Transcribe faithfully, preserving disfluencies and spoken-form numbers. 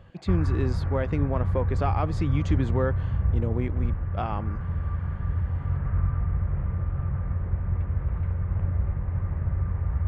iTunes is where I think we want to focus. Obviously, YouTube is where, you know, we we um,